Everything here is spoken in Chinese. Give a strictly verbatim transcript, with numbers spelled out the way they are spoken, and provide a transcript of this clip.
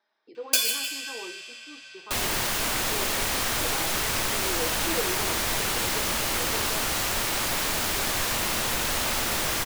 你的问题，那现在我一个自习方面，我是有一个。